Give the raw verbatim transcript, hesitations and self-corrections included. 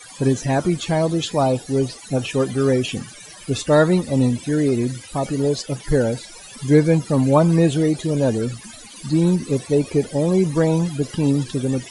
but its happy childish life was of short duration. The starving and infuriated populace of Paris, driven from one misery to another, deemed if they could only bring the king to the